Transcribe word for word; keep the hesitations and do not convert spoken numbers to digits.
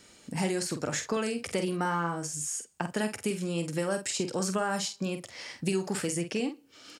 Heliosu pro školy, který má zatraktivnit, vylepšit, ozvláštnit výuku fyziky.